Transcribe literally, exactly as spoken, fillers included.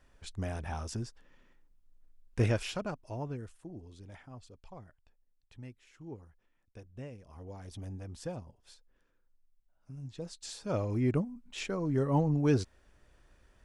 madhouses, they have shut up all their fools in a house apart to make sure that they are wise men themselves. And just so you don't show your own wisdom